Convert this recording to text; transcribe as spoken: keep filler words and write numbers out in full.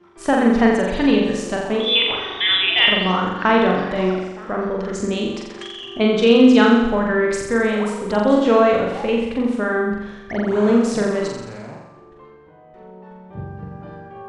Seven tenths a penny of this stuff ain't a lot, I don't think, grumbled his mate. And Jane's young porter experienced the double joy of faith confirmed and willing service